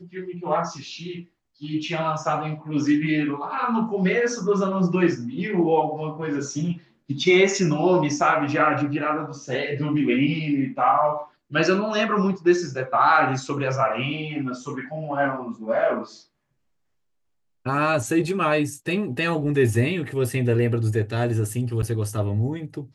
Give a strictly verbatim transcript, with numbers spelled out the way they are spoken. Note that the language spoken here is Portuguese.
um filme que eu assisti que tinha lançado, inclusive, lá no começo dos anos dois mil, ou alguma coisa assim, que tinha esse nome, sabe, já de virada do, do milênio e tal. Mas eu não lembro muito desses detalhes sobre as arenas, sobre como eram os duelos. Ah, sei demais. Tem, tem algum desenho que você ainda lembra dos detalhes, assim, que você gostava muito?